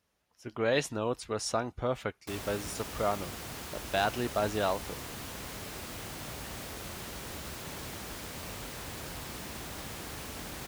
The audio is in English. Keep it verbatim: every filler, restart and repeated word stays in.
The grace notes were sung perfectly by the soprano, but badly by the alto.